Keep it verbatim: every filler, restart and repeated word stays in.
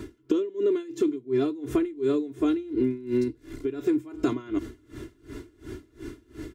Todo el mundo me ha dicho que cuidado con Fanny, cuidado con Fanny, mmm, pero hacen falta manos.